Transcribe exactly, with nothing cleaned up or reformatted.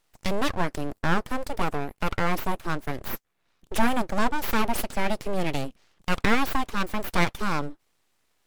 and networking all come together at R S I Conference. Join a global cybersecurity community at R S I conference dot com.